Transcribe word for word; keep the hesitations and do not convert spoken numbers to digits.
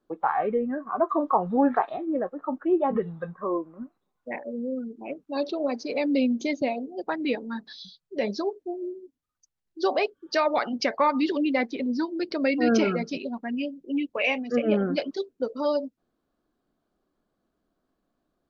tồi tệ đi nữa, họ nó không còn vui vẻ như là cái không khí gia đình bình thường nữa. Dạ, đúng rồi. Đấy. Nói chung là chị em mình chia sẻ những cái quan điểm mà để giúp giúp ích cho bọn trẻ con, ví dụ như nhà chị thì giúp ích cho mấy đứa trẻ nhà chị, hoặc là như như của em thì sẽ nhận, nhận thức được hơn.